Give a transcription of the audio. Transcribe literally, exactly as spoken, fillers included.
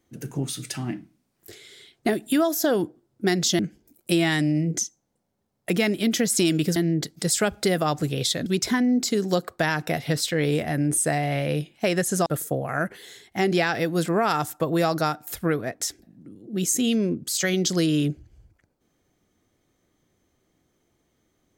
the course of time. Now, you also mentioned, and again, interesting because in disruptive obligation, we tend to look back at history and say, hey, this is all before. And yeah, it was rough, but we all got through it. We seem strangely